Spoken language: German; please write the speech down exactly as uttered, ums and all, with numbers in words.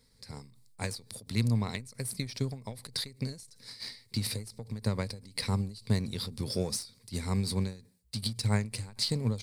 haben. Also Problem Nummer eins, als die Störung aufgetreten ist, die Facebook-Mitarbeiter, die kamen nicht mehr in ihre Büros. Die haben so eine digitalen Kärtchen oder